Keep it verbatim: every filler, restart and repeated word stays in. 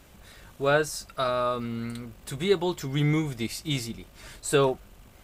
was um, to be able to remove this easily. So